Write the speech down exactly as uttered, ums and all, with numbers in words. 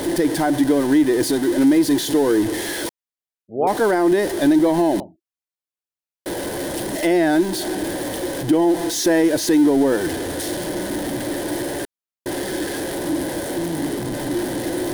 take time to go and read it. It's a, an amazing story. Walk around it and then go home. And don't say a single word.